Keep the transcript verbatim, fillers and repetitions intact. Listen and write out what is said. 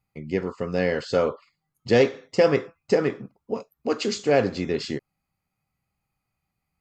and give her from there. So, Jake, tell me, tell me what what's your strategy this year?